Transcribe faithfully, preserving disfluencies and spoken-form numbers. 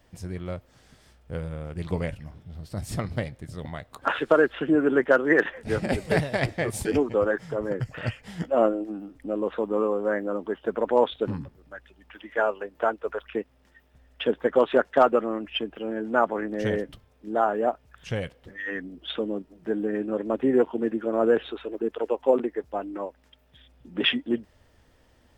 del, eh, del governo sostanzialmente, insomma, ecco. Ah, si fa il segno delle carriere che ho sostenuto, onestamente. No, non lo so da dove vengono queste proposte, non mm. mi permetto di giudicarle, intanto perché certe cose accadono, non c'entrano nel Napoli né certo. l'Aia. Certo. Eh, sono delle normative, o come dicono adesso sono dei protocolli che vanno deci-